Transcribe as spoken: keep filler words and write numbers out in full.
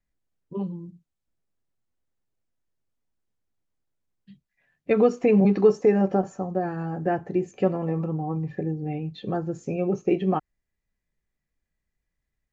Uhum. Eu gostei muito, gostei da atuação da, da atriz, que eu não lembro o nome, infelizmente, mas assim, eu gostei demais.